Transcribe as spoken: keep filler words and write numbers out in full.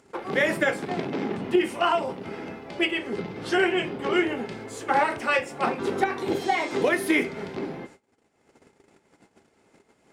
Wer ist das? Die Frau mit dem schönen grünen Smaragdhalsband. Jackie Flagg. Wo ist sie?